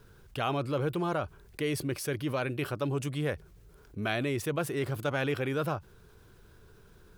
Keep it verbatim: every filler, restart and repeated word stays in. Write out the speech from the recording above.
کیا مطلب ہے تمہارا کہ اس مکسر کی وارنٹی ختم ہو چکی ہے؟ میں نے اسے بس ایک ہفتہ پہلے ہی خریدا تھا!